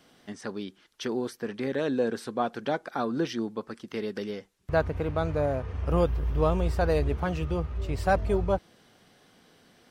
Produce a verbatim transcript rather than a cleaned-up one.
انسوي چې اوس تر ډیره له رسوباتو ډک او لږې اوبه پکې تېرېدلې. دا تقریبا د رود دوهمه حصه د پنج دو چې حساب کې اوبه